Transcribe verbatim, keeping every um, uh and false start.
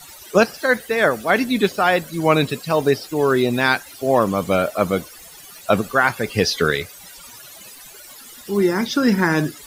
let's start there. Why did you decide you wanted to tell this story in that form of a of a of a graphic history? We actually had